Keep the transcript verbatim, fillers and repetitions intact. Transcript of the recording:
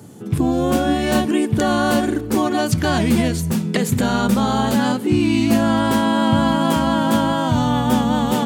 Voy a gritar por las calles esta maravilla.